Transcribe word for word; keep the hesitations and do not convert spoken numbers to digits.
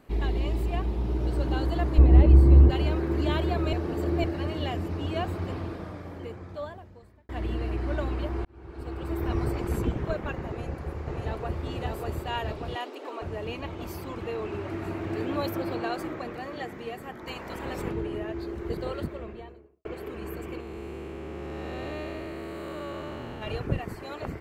Valencia, los soldados de la primera división darían diariamente, se metran en las vías de, de toda la costa caribe de Colombia. Nosotros estamos en cinco departamentos, La Guajira, Guasara, Atlántico, Magdalena y sur de Bolívar. Entonces nuestros soldados se encuentran en las vías atentos a la seguridad de todos los colombianos, de todos los turistas que harían operaciones.